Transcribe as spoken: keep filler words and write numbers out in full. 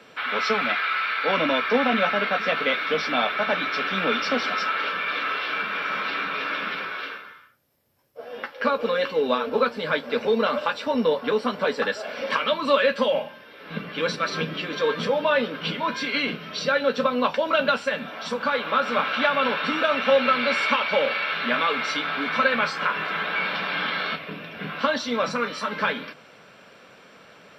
ご勝目。大野の投打にわたる活躍で広島は再び貯金をいちとしました。カープの江藤はごがつに入ってホームランはちほんの量産体制です。頼むぞ江藤。広島市民球場超満員気持ちいい。試合の序盤はホームラン合戦。初回まずは檜山のツーランホームランでスタート。山内打たれました。阪神はさらにさんかい